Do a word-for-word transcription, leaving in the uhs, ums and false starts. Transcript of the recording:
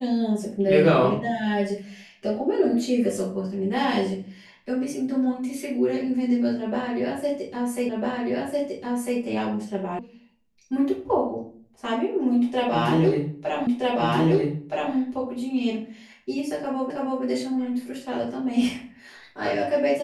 descanso, que me daria Legal. tranquilidade. Então, como eu não tive essa oportunidade, eu me sinto muito insegura em vender meu trabalho. Eu acertei, acei- trabalho, eu acertei- aceitei alguns trabalhos, muito pouco, sabe? Muito trabalho Entendi, para muito trabalho entendi. para muito pouco dinheiro. E isso acabou, acabou me deixando muito frustrada também. Aí eu acabei